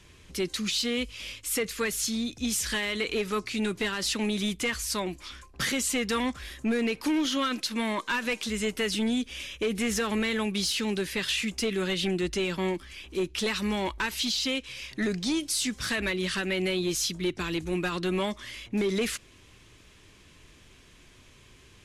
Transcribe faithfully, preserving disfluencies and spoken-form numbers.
été touché. Cette fois-ci, Israël évoque une opération militaire sans précédent menée conjointement avec les États-Unis et désormais l'ambition de faire chuter le régime de Téhéran est clairement affichée. Le guide suprême Ali Khamenei est ciblé par les bombardements, mais les